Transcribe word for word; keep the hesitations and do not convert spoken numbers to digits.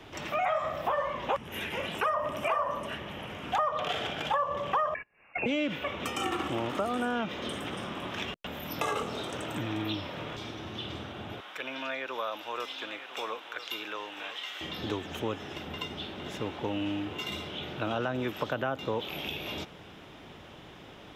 Ib! O, tao na. Hmm. Kaning mga irwa, mahurot yun eh, pulo kakilo nga dog food. So kung lang-alang yung pagkadato,